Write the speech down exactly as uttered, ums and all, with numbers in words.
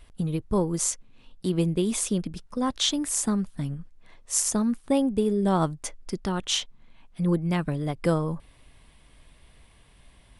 In repose, even they seemed to be clutching something, something they loved to touch and would never let go.